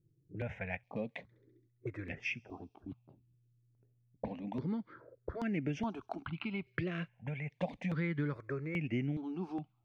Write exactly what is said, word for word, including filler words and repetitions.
l'œuf à la coque et de la chicorée cuite. Pour nos gourmands, point n'est besoin de compliquer les plats, de les torturer, de leur donner des noms nouveaux.